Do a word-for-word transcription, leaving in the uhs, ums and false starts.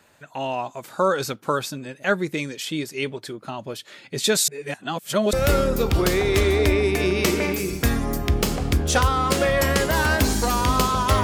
in awe of her as a person and everything that she is able to accomplish. It's just now show us the way. Charming.